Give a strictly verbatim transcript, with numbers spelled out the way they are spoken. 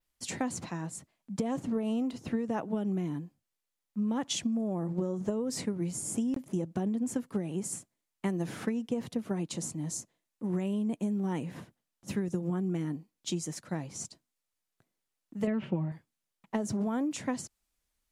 trespass, death reigned through that one man, much more will those who receive the abundance of grace and the free gift of righteousness reign in life through the one man, Jesus Christ. Therefore, as one trespass